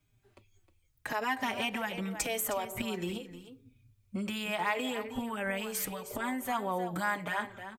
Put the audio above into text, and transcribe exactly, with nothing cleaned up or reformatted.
Kabaka Edward Mutesa wa pili ndiye aliyekuwa rais wa kwanza wa Uganda